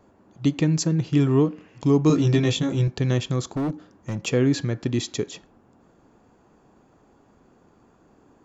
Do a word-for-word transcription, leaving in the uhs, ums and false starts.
Dickenson Hill Road Global Indian International School and Charis Methodist Church